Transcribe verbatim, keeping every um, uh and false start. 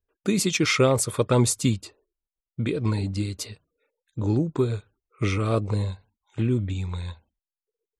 Тысячи шансов отомстить. Бедные дети. Глупые, жадные, любимые.